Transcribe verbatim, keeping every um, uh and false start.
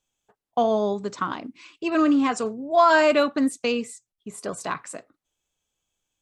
all the time. Even when he has a wide open space, he still stacks it.